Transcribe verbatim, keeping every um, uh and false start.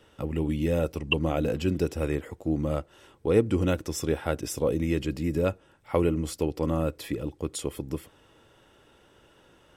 أولويات ربما على أجندة هذه الحكومة، ويبدو هناك تصريحات إسرائيلية جديدة حول المستوطنات في القدس وفي الضفة.